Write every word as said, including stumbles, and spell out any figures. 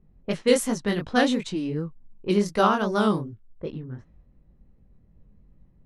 If this has been a pleasure to you, it is God alone that you must